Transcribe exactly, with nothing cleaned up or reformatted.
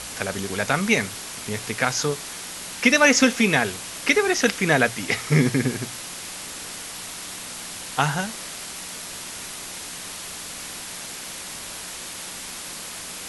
a la película también. En este caso, ¿qué te pareció el final? ¿Qué te pareció el final a ti? Ajá.